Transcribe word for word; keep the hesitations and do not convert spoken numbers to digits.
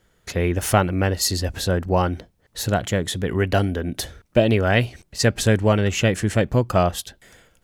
The Phantom Menace is episode one, so that joke's a bit redundant. But anyway, it's episode one of the Shape Through Fate podcast.